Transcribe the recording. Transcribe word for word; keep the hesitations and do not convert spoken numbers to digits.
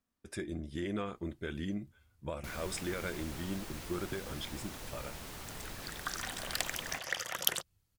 In Jena und Berlin, war Hauslehrer in Wien und wurde anschließend Pfarrer.